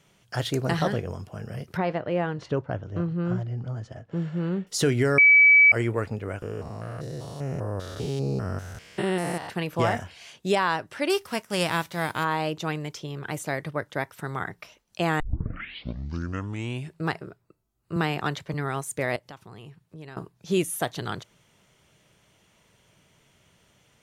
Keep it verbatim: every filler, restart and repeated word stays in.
Actually, it went uh-huh. public at one point, right? Privately owned. Still privately owned. Mm-hmm. Oh, I didn't realize that. Mm-hmm. So you're, are you working directly? twenty-four? Yeah. Yeah. Pretty quickly after I joined the team, I started to work direct for Mark. And me, my my entrepreneurial spirit definitely, you know, he's such an entrepreneur.